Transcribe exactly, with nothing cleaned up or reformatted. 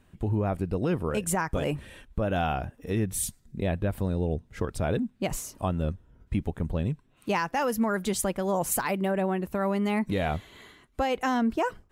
people who have to deliver it. Exactly. But, but uh, it's, yeah, definitely a little short-sighted. Yes. On the people complaining. Yeah, that was more of just like a little side note I wanted to throw in there. Yeah. But, um, yeah,